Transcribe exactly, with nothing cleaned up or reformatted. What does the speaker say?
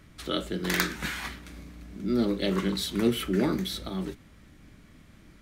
stuff in there. No evidence, no swarms of it.